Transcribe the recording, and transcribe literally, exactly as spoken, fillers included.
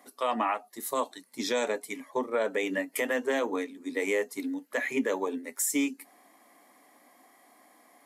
مع اتفاق التجارة الحرة بين كندا والولايات المتحدة والمكسيك